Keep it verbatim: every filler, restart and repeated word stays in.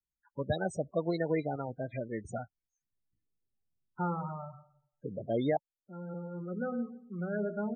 होता है ना, सबका कोई ना कोई गाना होता है फेवरेट सा। हाँ हाँ तो बताइए। मतलब मैं बताऊं,